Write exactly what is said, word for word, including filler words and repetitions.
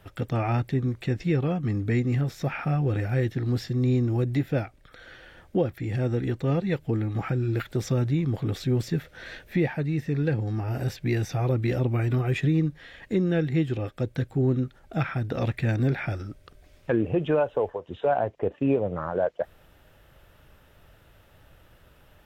قطاعات كثيرة من بينها الصحة ورعاية المسنين والدفاع. وفي هذا الإطار يقول المحلل الاقتصادي مخلص يوسف في حديث له مع اس بي اس عربي أربعة وعشرين إن الهجرة قد تكون أحد أركان الحل. الهجرة سوف تساعد كثيرا على